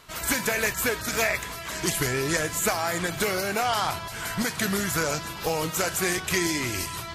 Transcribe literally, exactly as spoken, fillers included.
sind der letzte Dreck. Ich will jetzt einen Döner mit Gemüse und Tzatziki.